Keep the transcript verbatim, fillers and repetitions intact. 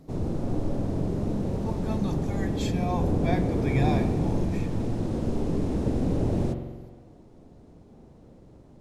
Look on the third shelf, back of the eye.